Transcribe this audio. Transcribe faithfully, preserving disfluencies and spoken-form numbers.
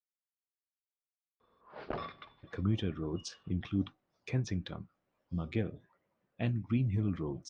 Commuter roads include Kensington, Magill and Greenhill roads.